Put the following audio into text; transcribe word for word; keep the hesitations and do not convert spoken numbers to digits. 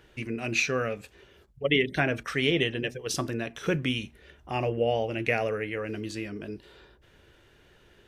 even unsure of what he had kind of created and if it was something that could be on a wall in a gallery or in a museum. And